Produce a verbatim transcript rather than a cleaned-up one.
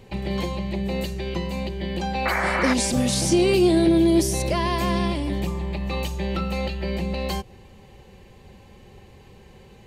There's mercy in a new sky.